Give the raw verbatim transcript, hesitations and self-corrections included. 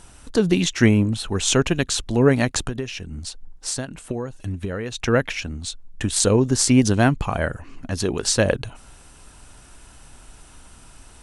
Of these dreams were certain exploring expeditions sent forth in various directions to sow the seeds of empire, as it was said.